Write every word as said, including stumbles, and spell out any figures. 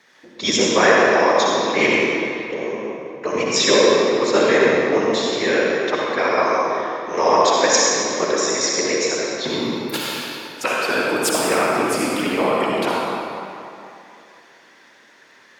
Diese beiden Orte neben Domitium in Jerusalem und hier Ithaca am Nordwestufer des Sees Genezareth. Seit gut zwei Jahren sind sie in Lyon in Italien.